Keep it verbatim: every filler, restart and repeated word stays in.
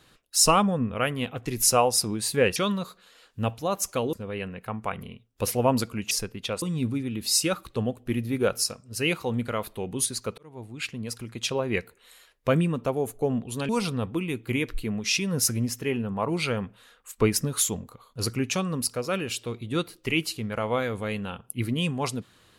Сам он ранее отрицал свою связь ученых на плац колонной военной компании. По словам заключенных с этой части, колонии вывели всех, кто мог передвигаться. Заехал микроавтобус, из которого вышли несколько человек. Помимо того, в ком узнали Пригожина, были крепкие мужчины с огнестрельным оружием в поясных сумках. Заключенным сказали, что идет Третья мировая война, и в ней можно...